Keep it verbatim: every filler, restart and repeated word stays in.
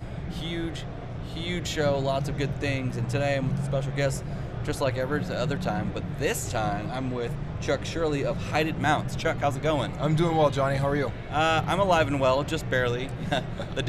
Huge, huge show, lots of good things. And today I'm with a special guest, just like every other time. But this time I'm with Chuck Shirley of Hide It Mounts. Chuck, how's it going? I'm doing well, Johnny. How are you? Uh, I'm alive and well, just barely. The